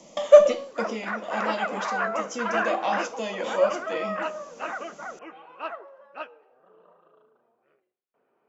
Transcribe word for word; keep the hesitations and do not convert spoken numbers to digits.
Did, okay, another question. Did you do that after your birthday?